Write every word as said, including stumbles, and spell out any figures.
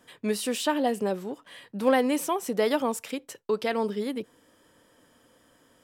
Monsieur Charles Aznavour, dont la naissance est d'ailleurs inscrite au calendrier des